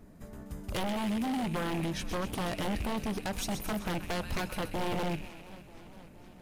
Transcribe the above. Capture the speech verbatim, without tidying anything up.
Ende Juli wollen die Sportler endgültig Abschied vom Handballparkett nehmen.